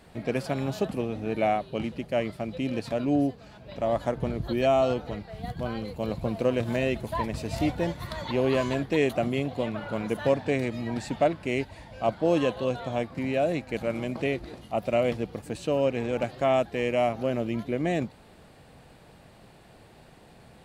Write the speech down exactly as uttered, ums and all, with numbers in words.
Interesan a nosotros desde la política infantil de salud, trabajar con el cuidado, con, con, con los controles médicos que necesiten y obviamente también con, con Deportes Municipal que apoya todas estas actividades y que realmente a través de profesores, de horas cátedras, bueno, de implementos.